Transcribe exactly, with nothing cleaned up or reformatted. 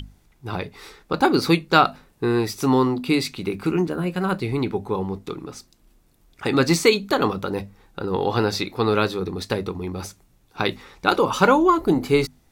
はい。まあ、多分そういった、うん、質問形式で来るんじゃないかなというふうに僕は思っております。はい。まあ、実際行ったらまたね、あの、お話、このラジオでもしたいと思います。はい。であとは、ハローワークに提出